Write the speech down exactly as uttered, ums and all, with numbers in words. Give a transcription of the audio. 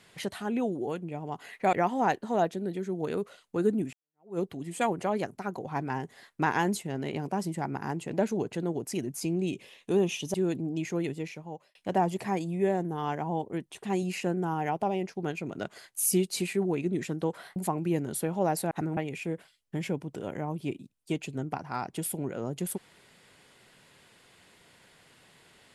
是他遛我，你知道吗？然后然后后来后来真的就是我又我一个女生，然后我有独居，虽然我知道养大狗还蛮蛮安全的，养大型犬还蛮安全，但是我真的我自己的经历有点实在，就你说有些时候要带它去看医院呐、啊，然后呃去看医生呐、啊，然后大半夜出门什么的，其实其实我一个女生都不方便的，所以后来虽然还能也是很舍不得，然后也也只能把它就送人了，就送。